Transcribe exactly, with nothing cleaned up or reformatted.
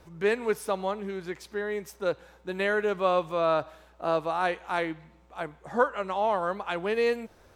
been with someone who's experienced the, the narrative of, uh, of I, I, I hurt an arm, I went in,